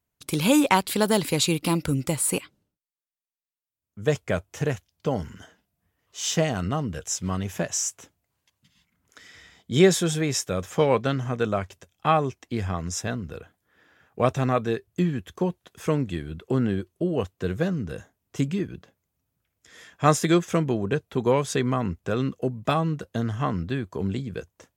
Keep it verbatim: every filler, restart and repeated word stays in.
till hej at philadelphiakyrkan punkt se. Vecka tretton. Tjänandets manifest. Jesus visste att Fadern hade lagt allt i hans händer och att han hade utgått från Gud och nu återvände till Gud. Han steg upp från bordet, tog av sig manteln och band en handduk om livet.